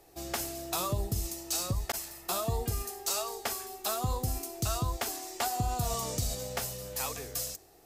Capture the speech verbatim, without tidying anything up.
Oh, oh, oh, oh, oh, oh, oh. How do?